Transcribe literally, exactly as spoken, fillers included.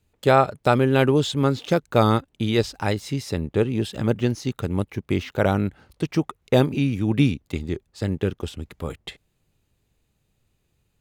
کیٛاہ تامِل ناڈوٗہس مَنٛز چھا کانٛہہ E S I C centre یُس ایٚمرجنسی خدمت چھُ پیش کران تہٕ چھُکھ ایٚم ای یوٗ ڈی تِہنٛدِ سینٹر قٕسمٕکۍ پٲٹھۍ؟